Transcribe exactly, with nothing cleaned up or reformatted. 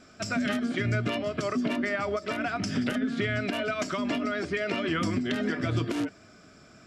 Enciende tu motor, coge agua clara, enciéndelo como lo enciendo yo. Si acaso tú...